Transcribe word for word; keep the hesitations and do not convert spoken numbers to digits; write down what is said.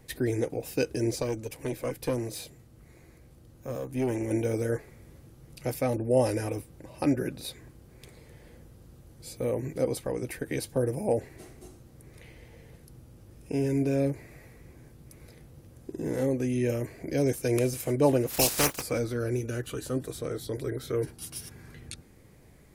screen that will fit inside the twenty-five ten's uh, viewing window there. I found one out of hundreds. So that was probably the trickiest part of all. And, uh, you know, the, uh, the other thing is, if I'm building a full synthesizer, I need to actually synthesize something, so